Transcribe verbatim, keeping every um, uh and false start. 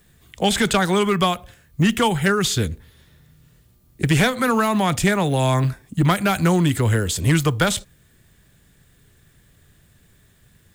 Also going to talk a little bit about Nico Harrison. If you haven't been around Montana long, you might not know Nico Harrison. He was the best